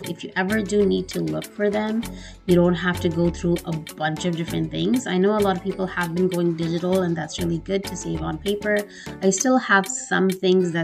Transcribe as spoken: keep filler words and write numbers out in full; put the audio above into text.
If you ever do need to look for them, you don't have to go through a bunch of different things. I know a lot of people have been going digital, and that's really good to save on paper. I still have some things that